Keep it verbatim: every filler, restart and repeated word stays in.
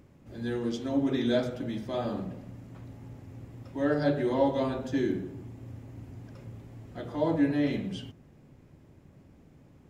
and there was nobody left to be found. Where had you all gone to? I called your names,